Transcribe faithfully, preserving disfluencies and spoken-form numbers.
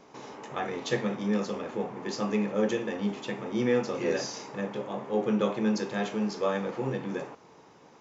I may check my emails on my phone. If it's something urgent, I need to check my emails, I'll do that. And I have to open documents, attachments via my phone, I do that.